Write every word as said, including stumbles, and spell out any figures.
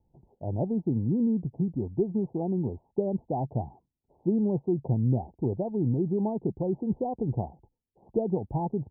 and everything you need to keep your business running with Stamps dot com. Seamlessly connect with every major marketplace and shopping cart. Schedule package